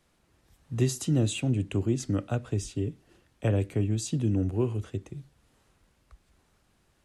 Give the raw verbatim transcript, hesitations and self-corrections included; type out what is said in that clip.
Destination du tourisme appréciée, elle accueille aussi de nombreux retraités.